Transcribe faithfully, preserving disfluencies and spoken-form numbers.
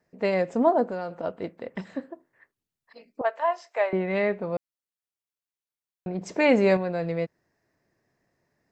で、つまんなくなったって言って。まあ確かにね、と思って。いちページ読むのにめっ